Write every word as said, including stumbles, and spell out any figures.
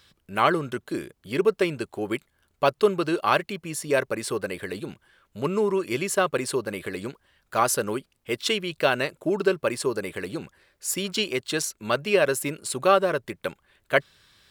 நாளொன்றுக்கு இருபத்தைந்து கோவிட் பத்தொன்பது ஆர்டிபிசிஆர் பரிசோதனைகளையும், முன்னூறு எலிசா பரிசோதனைகளையும், காசநோய், எச்ஐவிக்கான கூடுதல் பரிசோதனைகளையும் சிஜிஎச்எஸ் மத்திய அரசின் சுகாதாரத் திட்டம் கட்